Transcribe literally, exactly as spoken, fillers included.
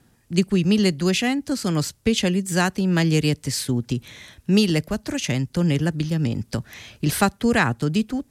di cui milleduecento sono specializzati in maglierie e tessuti, millequattrocento nell'abbigliamento. Il fatturato di tutti